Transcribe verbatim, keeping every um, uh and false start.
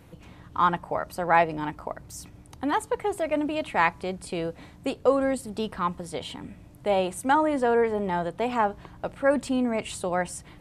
on a corpse, arriving on a corpse. And that's because they're going to be attracted to the odors of decomposition. They smell these odors and know that they have a protein-rich source